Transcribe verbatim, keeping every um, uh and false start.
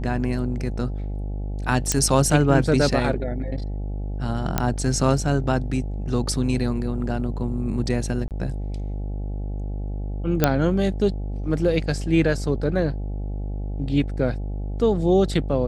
गाने हैं उनके तो आज से सौ साल एकदम बाद भी सदाबहार शायद, गाने। हाँ आज से सौ साल बाद भी लोग सुन ही रहे होंगे उन गानों को, मुझे ऐसा लगता है। उन गानों में तो मतलब एक असली रस होता है ना गीत का, तो वो छिपा होता